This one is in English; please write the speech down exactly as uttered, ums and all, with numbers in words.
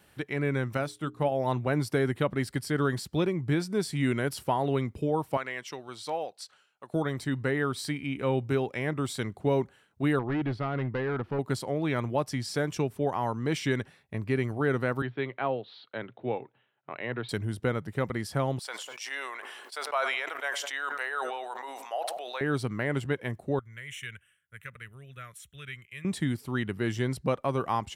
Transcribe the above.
In an investor call on Wednesday, the company is considering splitting business units following poor financial results. According to Bayer C E O Bill Anderson, quote, "We are redesigning Bayer to focus only on what's essential for our mission and getting rid of everything else," end quote. Now, Anderson, who's been at the company's helm since June, says by the end of next year, Bayer will remove multiple layers of management and coordination. The company ruled out splitting into three divisions, but other options